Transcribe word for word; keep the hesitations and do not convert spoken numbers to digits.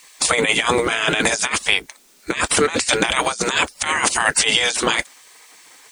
between a young man and his athlete, not to mention that it was not fair of her to use my